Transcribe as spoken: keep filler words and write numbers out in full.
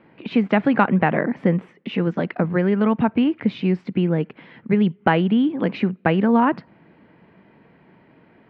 she's definitely gotten better since she was like a really little puppy, because she used to be like really bitey, like she would bite a lot.